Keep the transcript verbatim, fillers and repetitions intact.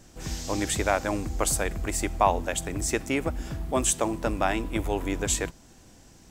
A Universidade é um parceiro principal desta iniciativa, onde estão também envolvidas cerca